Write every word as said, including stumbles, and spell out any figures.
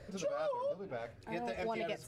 Go to the bathroom. He'll be back. I Get don't want to get